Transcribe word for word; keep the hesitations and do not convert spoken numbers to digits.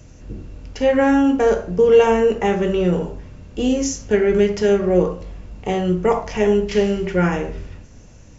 Terang Bulan Avenue, East Perimeter Road and Brockhampton Drive